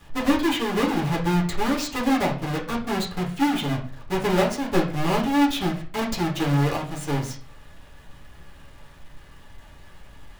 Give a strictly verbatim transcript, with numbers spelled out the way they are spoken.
The British already had been twice driven back in the utmost confusion, with the loss of their commander-in-chief and two general officers.